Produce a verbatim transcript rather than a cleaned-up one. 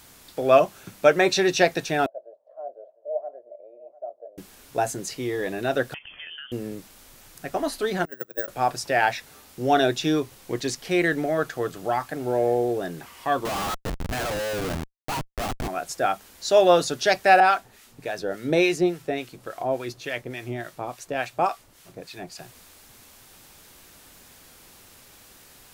below. But make sure to check the channel. There's tons. There's four hundred eighty something lessons here, and another like almost three hundred over there at Papa Stash one oh two, which is catered more towards rock and roll and hard rock and metal and pop rock and all that stuff. Solo, so check that out. You guys are amazing. Thank you for always checking in here at Papa Stash Pop. I'll catch you next time.